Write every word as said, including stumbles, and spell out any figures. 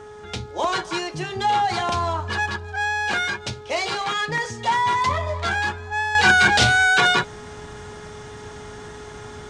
Want you to know ya. Can you understand?